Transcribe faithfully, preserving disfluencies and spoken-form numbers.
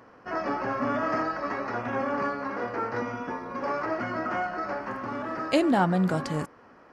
Im Namen Gottes.